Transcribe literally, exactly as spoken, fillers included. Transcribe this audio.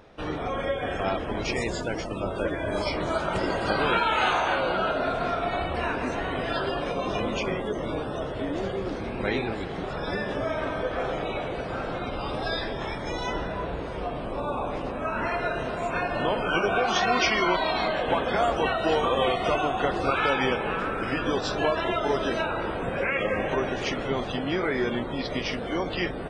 А получается так, что Наталья получила второе. Замечание. Проигрывает. Но в любом случае, вот пока вот по э, тому, как Наталья ведет схватку против, э, против чемпионки мира и олимпийской чемпионки,